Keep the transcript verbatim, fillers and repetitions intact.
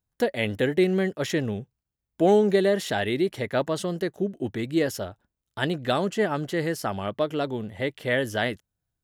त एंटरटेनमेंट अशें न्हू, पळोवंक गेल्यार शारिरीक हेका पासोन तें खूब उपेगी आसा, आनी गांवचे आमचे हे सांबाळपाक लागून हे खेळ जायत.